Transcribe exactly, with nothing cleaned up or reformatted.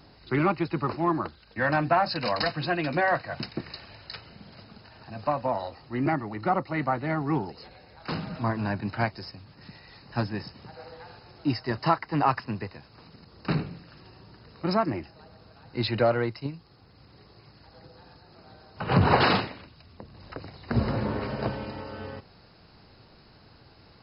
So you're not just a performer. You're an ambassador representing America. And above all, remember, we've got to play by their rules. Martin, I've been practicing. How's this? Ist der Takt und Achsen, bitte. What does that mean? Is your daughter eighteen?